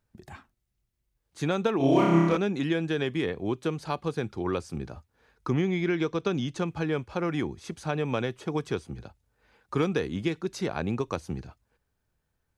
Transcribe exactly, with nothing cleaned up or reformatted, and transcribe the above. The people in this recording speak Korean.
지난달 오월 물가는 일 년 전에 비해 오 점 사 퍼센트 올랐습니다. 금융위기를 겪었던 이천팔 년 팔월 이후 십사 년 만에 최고치였습니다. 그런데 이게 끝이 아닌 것 같습니다.